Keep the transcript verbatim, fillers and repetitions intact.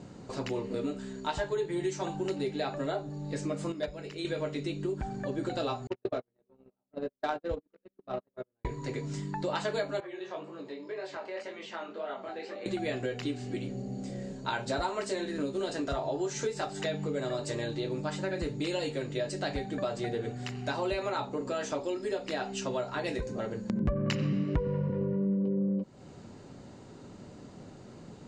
কথা বলবো এবং আশা করি ভিডিওটি সম্পূর্ণ দেখলে আপনারা স্মার্টফোন ব্যাপারে এই ব্যাপারটিতে একটু অভিজ্ঞতা লাভ করতে পারবেন এবং আপনাদের চার্জের অভিজ্ঞতা একটু বাড়াতে পারবেন এর থেকে। তো আশা করি আপনারা ভিডিওটি সম্পূর্ণ দেখবেন। আর সাথে আছে আমি শান্ত, আর আপনারা দেখছেন এটিভি অ্যান্ড্রয়েড টিপস ভিডিও। আর যারা আমার চ্যানেলটিতে নতুন আছেন তারা অবশ্যই সাবস্ক্রাইব করবেন আমার চ্যানেলটি এবং পাশে থাকা যে বেল আইকনটি আছে তাকে একটু বাজিয়ে দেবেন, তাহলে আমার আপলোড করা সকল ভিডিও আপনি সবার আগে দেখতে পারবেন।